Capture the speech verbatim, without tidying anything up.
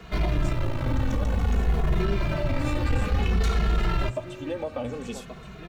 En particulier, moi par exemple, j'ai su.